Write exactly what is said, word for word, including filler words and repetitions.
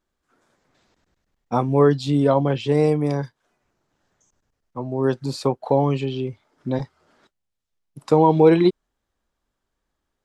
amor de alma gêmea, amor do seu cônjuge, né? Então o amor, ele